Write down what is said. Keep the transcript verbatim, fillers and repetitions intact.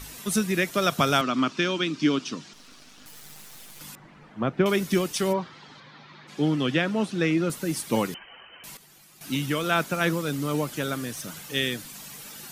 Entonces directo a la palabra, Mateo veintiocho. Mateo veintiocho, uno. Ya hemos leído esta historia y yo la traigo de nuevo aquí a la mesa. Eh,